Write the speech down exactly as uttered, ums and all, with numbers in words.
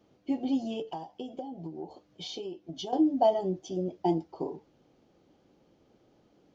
Publié à Édimbourg chez John Ballantyne and Co.